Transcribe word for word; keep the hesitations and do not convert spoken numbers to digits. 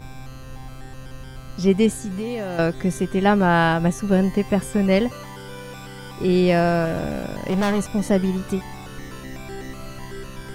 J'ai décidé euh, que c'était là ma, ma souveraineté personnelle et, euh, et ma responsabilité.